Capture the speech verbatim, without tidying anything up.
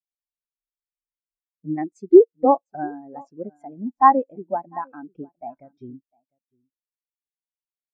Innanzitutto eh, la sicurezza alimentare riguarda anche il packaging.